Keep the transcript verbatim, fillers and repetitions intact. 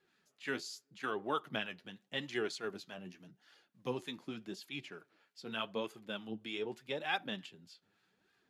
Jira, Jira Work Management and Jira Service Management both include this feature. So now both of them will be able to get app mentions.